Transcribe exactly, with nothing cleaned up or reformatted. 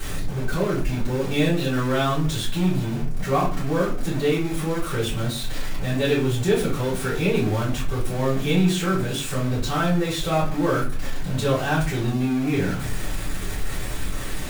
The colored people in and around Tuskegee dropped work the day before Christmas, and that it was difficult for anyone to perform any service from the time they stopped work until after the new year.